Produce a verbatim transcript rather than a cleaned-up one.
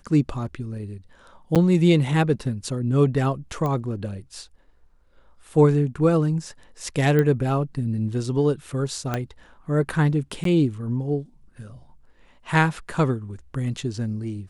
thickly populated. Only the inhabitants are no doubt troglodytes. For their dwellings, scattered about and invisible at first sight, are a kind of cave or molehill, half covered with branches and leaves.